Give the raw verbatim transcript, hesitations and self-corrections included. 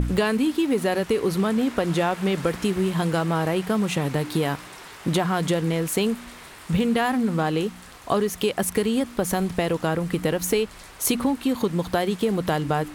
گاندھی کی وزارت عظمیٰ نے پنجاب میں بڑھتی ہوئی ہنگامہ آرائی کا مشاہدہ کیا، جہاں جرنیل سنگھ بھنڈارنوالے اور اس کے عسکریت پسند پیروکاروں کی طرف سے سکھوں کی خود مختاری کے مطالبات